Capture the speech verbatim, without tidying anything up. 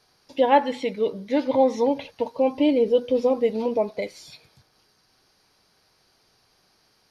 s'inspira de ses deux grands-oncles pour camper les opposants d'Edmond Dantès.